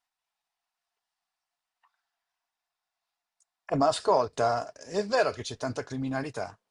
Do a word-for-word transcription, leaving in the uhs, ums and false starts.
Eh, ma ascolta, è vero che c'è tanta criminalità?